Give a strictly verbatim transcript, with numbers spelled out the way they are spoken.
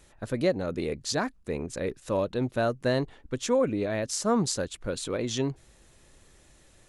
I forget now the exact things I thought and felt then, but surely I had some such persuasion.